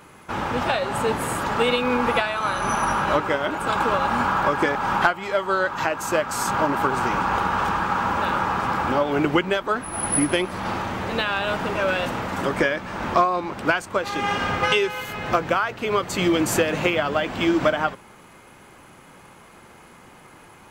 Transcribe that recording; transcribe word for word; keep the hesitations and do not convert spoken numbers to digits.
Because it's leading the guy on. Okay. It's not cool. Okay. Have you ever had sex on the first date? No. No, and would never? Do you think? No, I don't think I would. Okay. Um, last question. If a guy came up to you and said, hey, I like you, but I have a